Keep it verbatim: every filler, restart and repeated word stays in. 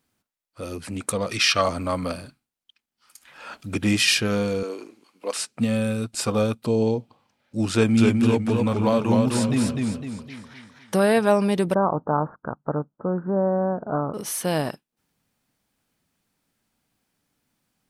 vznikala i Šáhnamé, když vlastně celé to území bylo pod nadvládou muslimů. To je velmi dobrá otázka, protože se